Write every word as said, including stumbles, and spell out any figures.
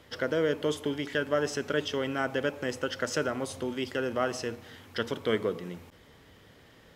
devet posto u dvije hiljade dvadeset trećoj na devetnaest zarez sedam posto u dvije hiljade dvadeset četvrtoj godini.